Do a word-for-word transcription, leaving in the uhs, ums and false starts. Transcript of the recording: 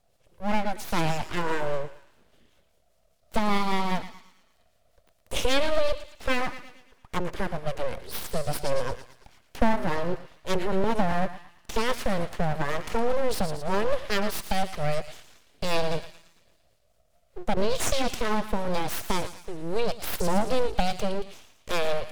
what I would say, um, the candidate for, I'm probably going to screw this name up, Provine, and her mother, Catherine Provine, co-owners of One House Bakery in Benicia, California, spent weeks molding, baking, and